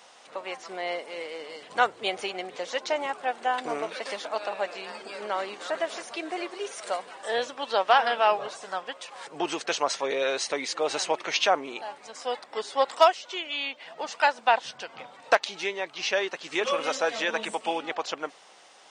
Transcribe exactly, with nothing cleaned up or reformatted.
Powiedzmy, no między innymi te życzenia, prawda, no bo przecież o to chodzi, no i przede wszystkim byli blisko. Z Budzowa, Ewa Augustynowicz. Budzów też ma swoje stoisko ze słodkościami. Tak, ze słodko, słodkości i uszka z barszczykiem. Taki dzień jak dzisiaj, taki wieczór w zasadzie, takie popołudnie potrzebne